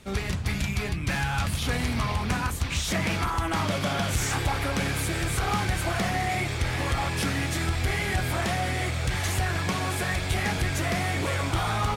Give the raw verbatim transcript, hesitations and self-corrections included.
It be enough. Shame on us, shame on all of us. Apocalypse is on its way. We're all trained to be afraid. Just animals that can't contain. We're all